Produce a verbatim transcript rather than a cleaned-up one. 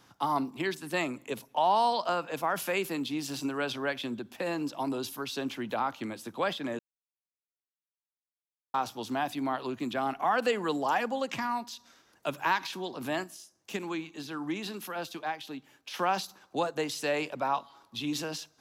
Um, here's the thing. If all of, if our faith in Jesus and the resurrection depends on those first century documents, the question is, Gospels, Matthew, Mark, Luke, and John, are they reliable accounts of actual events? Can we, is there reason for us to actually trust what they say about Jesus?